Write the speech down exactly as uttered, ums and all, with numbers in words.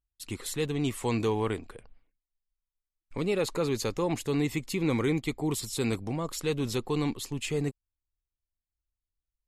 исследований фондового рынка. В ней рассказывается о том, что на эффективном рынке курсы ценных бумаг следуют законам случайных